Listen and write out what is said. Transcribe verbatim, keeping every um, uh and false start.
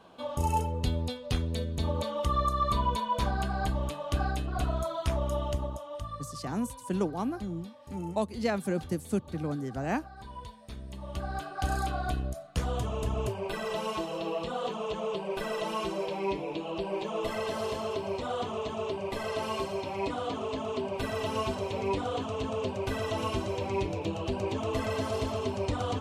tjänst för lån mm, mm. och jämför upp till fyrtio långivare.